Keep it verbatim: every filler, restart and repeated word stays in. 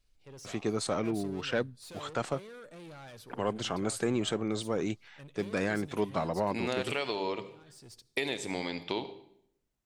في كده سأله شاب واختفى، ما ردش على الناس تاني، وساب الناس بقى ايه تبدأ يعني ترد على بعض وكده. Narrador, en ese momento,